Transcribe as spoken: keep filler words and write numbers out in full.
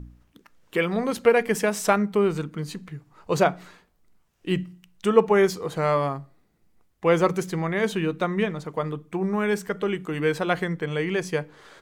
que el mundo espera que seas santo desde el principio. O sea, y tú lo puedes, o sea, puedes dar testimonio de eso, yo también. O sea, cuando tú no eres católico y ves a la gente en la iglesia,